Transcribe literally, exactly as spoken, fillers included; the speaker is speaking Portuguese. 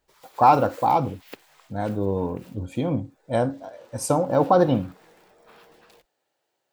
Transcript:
quadro a quadro, né, do, do filme, é, é, são, é o quadrinho.